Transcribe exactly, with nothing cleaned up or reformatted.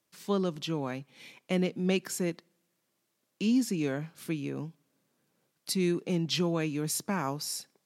full of joy, and it makes it easier for you to enjoy your spouse